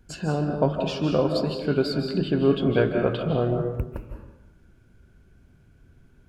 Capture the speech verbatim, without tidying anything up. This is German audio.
Herrn auch die Schulaufsicht für das südliche Württemberg übertragen.